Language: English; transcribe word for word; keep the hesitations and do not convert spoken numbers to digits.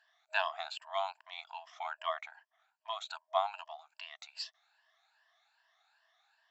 Thou hast wronged me, O Far Darter, most abominable of deities.